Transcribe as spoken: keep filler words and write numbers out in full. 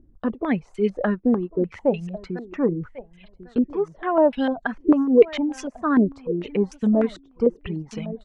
Advice is a very good thing, it is true. It is, however, a thing which in society is the most displeasing.